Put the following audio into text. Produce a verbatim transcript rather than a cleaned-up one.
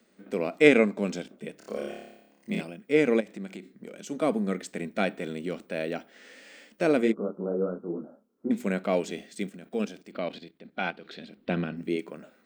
Tervetuloa Eeron konserttietkoille. Minä olen Eero Lehtimäki, Joensuun kaupunginorkesterin taiteellinen johtaja, ja tällä viikolla tulee Joensuun sinfoniakausi, sinfoniakonserttikausi sitten päätöksensä tämän viikon